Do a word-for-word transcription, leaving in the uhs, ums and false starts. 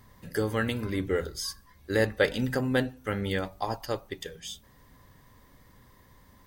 Governing Liberals, led by incumbent Premier Arthur Peters.